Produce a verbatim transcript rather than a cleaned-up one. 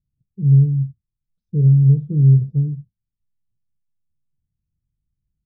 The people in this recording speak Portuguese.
Não, sei lá, não sujeira, sabe?